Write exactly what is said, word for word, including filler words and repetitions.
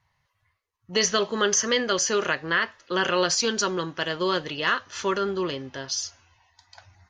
Des del començament del seu regnat, les relacions amb l'emperador Adrià foren dolentes.